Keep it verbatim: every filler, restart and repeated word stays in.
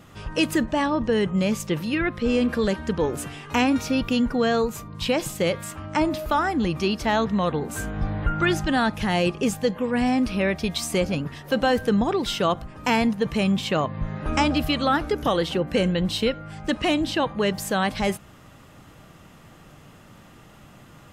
It's a bowerbird nest of European collectibles, antique inkwells, chess sets and finely detailed models. Brisbane Arcade is the grand heritage setting for both the model shop and the pen shop. And if you'd like to polish your penmanship, the Pen Shop website has